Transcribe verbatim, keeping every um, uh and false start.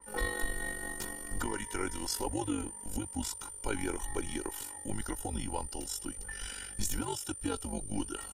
Говорит Радио Свобода, выпуск «Поверх барьеров». У микрофона Иван Толстой. С девяносто пятого года